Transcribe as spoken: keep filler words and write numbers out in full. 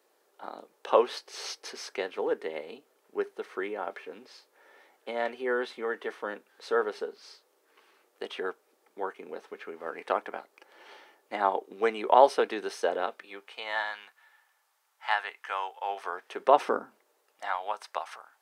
uh, posts to schedule a day with the free options, and here's your different services that you're working with, which we've already talked about. Now, when you also do the setup, you can have it go over to Buffer. Now, what's Buffer?